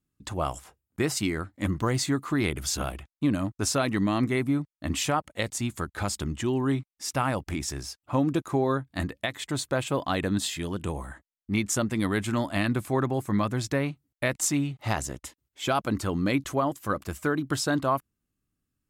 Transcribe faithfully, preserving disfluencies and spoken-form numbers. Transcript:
twelfth. This year, embrace your creative side. You know, the side your mom gave you. And shop Etsy for custom jewelry, style pieces, home decor, and extra special items she'll adore. Need something original and affordable for Mother's Day? Etsy has it. Shop until May twelfth for up to thirty percent off.